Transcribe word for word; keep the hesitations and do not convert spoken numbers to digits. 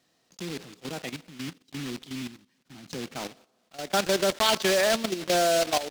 機會同好多弟兄姊妹見面同埋聚舊。誒，剛才就發覺 Emily 嘅老